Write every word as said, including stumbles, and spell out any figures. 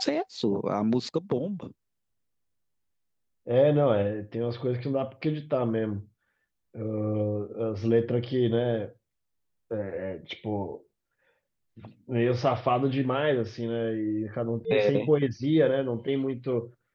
sucesso, a música bomba. É, não, é, tem umas coisas que não dá pra acreditar mesmo. Ah, as letras que, né, é, tipo, meio safado demais, assim, né? E cada um tem sem É, poesia, né? Não tem muito.